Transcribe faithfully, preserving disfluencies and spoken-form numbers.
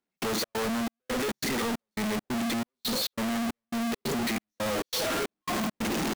Los abonos verdes y rotavines últimos son ampliamente utilizados.